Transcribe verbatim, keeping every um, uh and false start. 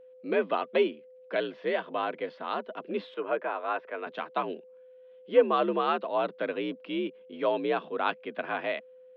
میں واقعی کل سے اخبار کے ساتھ اپنی صبح کا آغاز کرنا چاہتا ہوں۔ یہ معلومات اور ترغیب کی یومیہ خوراک کی طرح ہے۔